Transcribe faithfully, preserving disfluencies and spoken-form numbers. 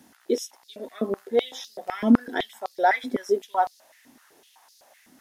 Ist im europäischen Rahmen ein Vergleich der Situation